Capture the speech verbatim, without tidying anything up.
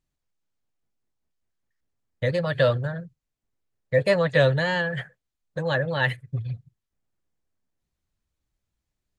Kiểu cái môi trường nó, kiểu cái môi trường nó đúng rồi đúng rồi.